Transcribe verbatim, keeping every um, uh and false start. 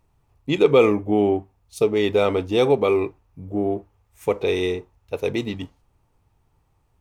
ɗiɗaɓal goo so ɓeydama jeegoɓal goo fotaye tataɓe ɗiɗi.